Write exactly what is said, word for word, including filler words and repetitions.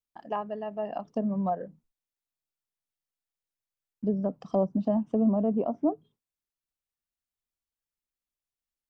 لعبة اللعبة اكتر من مرة. بالظبط، خلاص مش هنحسب المرة دي اصلا.